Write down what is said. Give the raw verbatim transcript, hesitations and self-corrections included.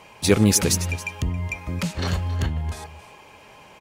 Зернистость.